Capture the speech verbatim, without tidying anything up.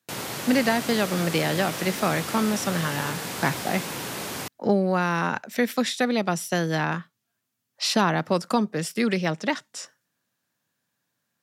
Men det är därför jag jobbar med det jag gör, för det förekommer sådana här chefer. Och för det första vill jag bara säga, kära poddkompis, du gjorde helt rätt.